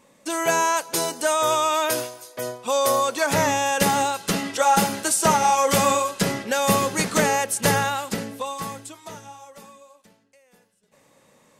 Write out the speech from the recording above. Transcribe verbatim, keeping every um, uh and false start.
At the door, hold your head up, drop the sorrow, no regrets now for tomorrow.